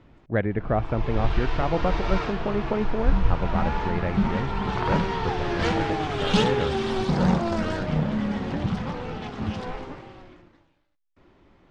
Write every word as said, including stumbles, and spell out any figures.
Ready to cross something off your travel bucket list in twenty twenty-four? Have a lot of great ideas for trips with the family that you started or during the summer.